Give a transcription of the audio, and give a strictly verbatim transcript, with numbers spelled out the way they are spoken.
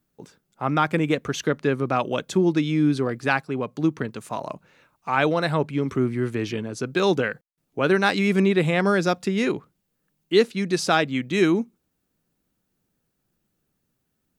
I'm not going to get prescriptive about what tool to use or exactly what blueprint to follow. I want to help you improve your vision as a builder. Whether or not you even need a hammer is up to you. If you decide you do,